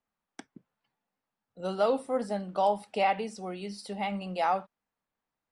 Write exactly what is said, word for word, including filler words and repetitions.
The loafers and golf caddies were used to hanging out